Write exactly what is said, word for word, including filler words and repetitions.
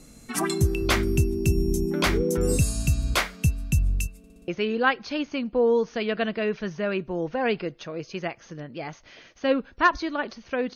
So you like chasing balls, so you're going to go for Zoe Ball. Very good choice. She's excellent, yes. So perhaps you'd like to throw